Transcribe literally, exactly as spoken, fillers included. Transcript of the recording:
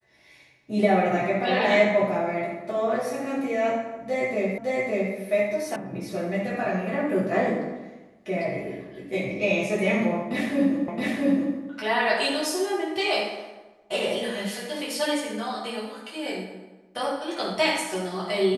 Y la verdad que para la época ver toda esa cantidad de, de, de, de efectos, o sea, visualmente para mí era brutal que en, en ese tiempo. Claro, y no solamente eh, los efectos visuales, sino digamos que todo el contexto, ¿no? El,